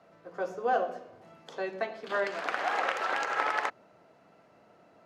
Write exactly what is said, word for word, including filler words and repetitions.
across the world. So thank you very much.